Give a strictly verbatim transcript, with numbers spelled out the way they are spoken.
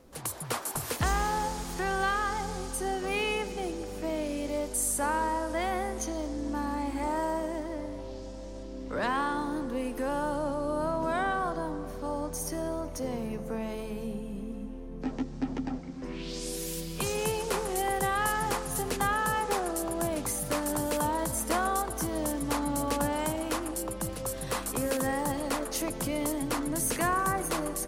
After lights of evening faded, silent in my head, round we go, a world unfolds till daybreak. Even as the night awakes, the lights don't dim away. Electric in the skies, it's